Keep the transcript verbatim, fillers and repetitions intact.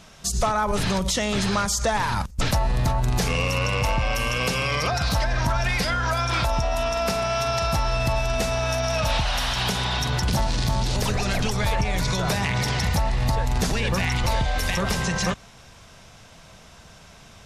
Thought I was gonna change my style. Let's get ready to rumble. What we're gonna do right here is go back, way back, back into time.